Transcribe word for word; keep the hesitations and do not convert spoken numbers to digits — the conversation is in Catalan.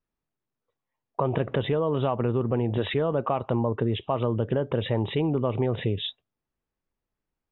Contractació de les obres d'urbanització d'acord amb el que disposa el Decret tres-cents cinc de dos mil sis.